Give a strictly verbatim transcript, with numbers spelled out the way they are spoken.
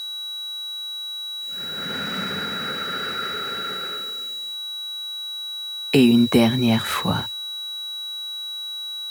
Et une dernière fois.